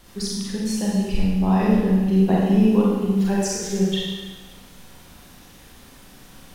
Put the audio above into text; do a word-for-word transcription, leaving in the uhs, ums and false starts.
Grüß mit Künstlern wie Ken Wilde oder Lee by Lee wurden ebenfalls geführt.